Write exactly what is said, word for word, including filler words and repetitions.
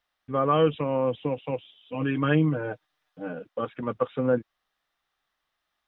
Les valeurs sont, sont, sont, sont les mêmes euh, euh, parce que ma personnalité